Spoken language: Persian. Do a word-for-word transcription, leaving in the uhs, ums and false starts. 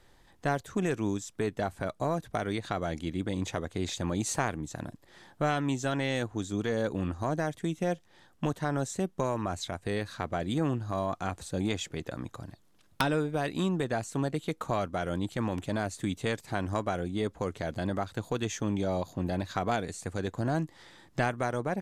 در طول روز به دفعات برای خبرگیری به این شبکه اجتماعی سر میزنند و میزان حضور اونها در توییتر متناسب با مصرف خبری اونها افزایش پیدا میکنه. علاوه بر این به دست اومده که کاربرانی که ممکنه از توییتر تنها برای پر کردن وقت خودشون یا خوندن خبر استفاده کنن، در برابر